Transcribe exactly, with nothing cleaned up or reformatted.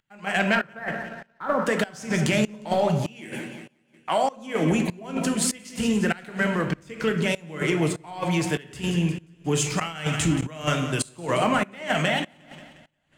And matter of fact, I don't think I've seen a game all year. All year, week one through sixteen, that I can remember a particular game where it was obvious that a team was trying to run the score. I'm like, damn, man.